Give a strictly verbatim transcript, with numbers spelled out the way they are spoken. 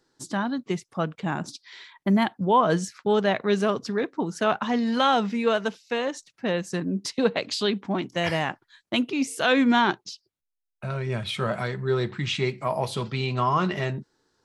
started this podcast, and that was for that results ripple. So I love you are the first person to actually point that out. Thank you so much. Oh yeah, sure. I really appreciate also being on, and